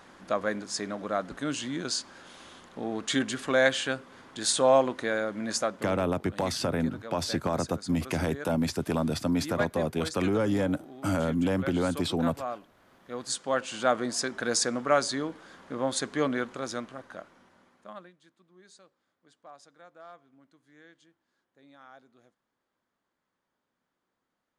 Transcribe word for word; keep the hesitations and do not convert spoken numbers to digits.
estava indo ser inaugurado daqui a uns dias, o tiro de flecha, de solo, que é ministrado... Käydään läpi passarin passikartat, mihinkä heittää, mistä tilanteesta, mistä rotaatiosta, lyöjien lempilyöntisuunnat. E outro esporte já vem crescendo no Brasil e vão ser pioneiro trazendo para cá. Então, além de tudo isso, o espaço agradável, muito verde, tem a área do